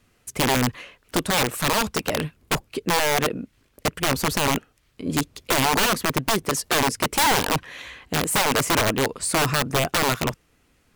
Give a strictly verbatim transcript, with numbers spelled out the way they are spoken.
till en totalfanatiker. Och när ett program som sen gick en gång som heter Beatles önsketimmen eh, sändes i radio, så hade Anna-Charlotte